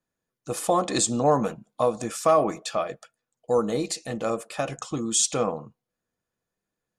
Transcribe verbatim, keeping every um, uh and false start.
The font is Norman, of the Fowey type, ornate and of Catacleuze stone.